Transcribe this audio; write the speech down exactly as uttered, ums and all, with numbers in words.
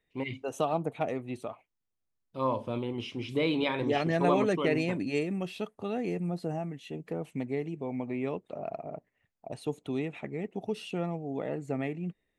ماشي. ده صح، عندك حق في دي، صح. اه، فمش مش دايم يعني، مش يعني مش انا هو بقول لك، المشروع يعني يا المنتهي. يا اما الشق ده، يا اما مثلا هعمل شركه في مجالي برمجيات، سوفت وير حاجات، واخش انا وعيال زمايلي